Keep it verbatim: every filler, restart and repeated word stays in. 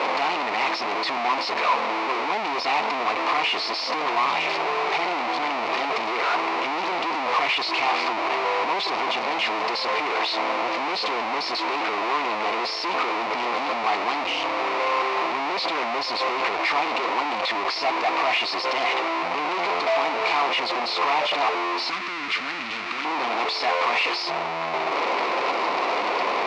Died in an accident two months ago, but Wendy is acting like Precious is still alive, petting and playing with empty air, and even giving Precious cat food, most of which eventually disappears, with Mister and Missus Baker worrying that it is secretly being eaten by Wendy. When Mister and Missus Baker try to get Wendy to accept that Precious is dead, they wake up to find the couch has been scratched up, something which Wendy had blamed on an upset Precious.